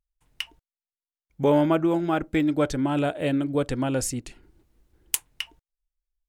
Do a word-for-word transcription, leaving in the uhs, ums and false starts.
Boma maduong' mar piny Guatemala en Guatemala City.